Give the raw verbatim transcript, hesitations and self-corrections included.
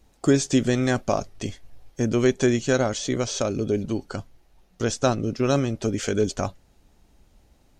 Questi venne a patti, e dovette dichiararsi vassallo del duca, prestando giuramento di fedeltà.